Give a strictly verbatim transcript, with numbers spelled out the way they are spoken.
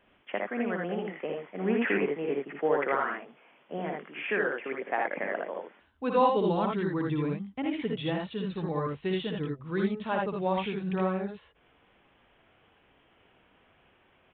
Check for any remaining stains and retreat as needed before drying. And be sure to read the fabric care labels. With all the laundry we're doing, any suggestions for more efficient or green type of washers and dryers?